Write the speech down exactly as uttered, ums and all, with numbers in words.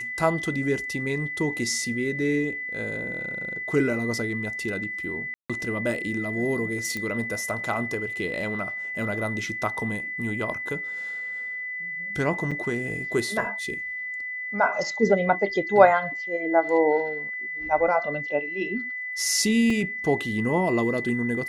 tanto divertimento che si vede, eh, quella è la cosa che mi attira di più. Oltre, vabbè, il lavoro che sicuramente è stancante perché è una, è una grande città come New York, però comunque questo, ma, sì. Ma scusami, ma perché tu hai anche lavo- lavorato mentre eri lì? Sì, pochino, ho lavorato in un negozio